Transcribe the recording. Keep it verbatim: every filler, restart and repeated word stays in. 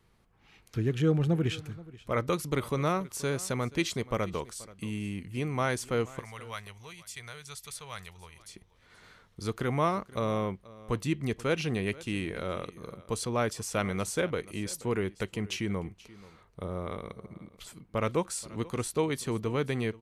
То як же його можна вирішити? Парадокс брехуна – це семантичний парадокс, і він має своє формулювання в логіці і навіть застосування в логіці. Зокрема, подібні твердження, які посилаються самі на себе і створюють таким чином парадокс, використовуються у доведенні